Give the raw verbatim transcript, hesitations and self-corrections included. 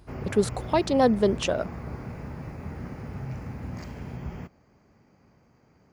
It was quite an adventure.